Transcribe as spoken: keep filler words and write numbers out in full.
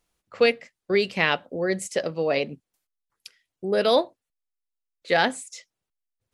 quick recap, words to avoid. Little, just,